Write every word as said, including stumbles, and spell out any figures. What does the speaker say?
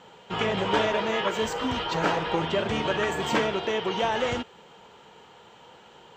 Que no muera me vas a escuchar, porque arriba desde el cielo te voy a alentar.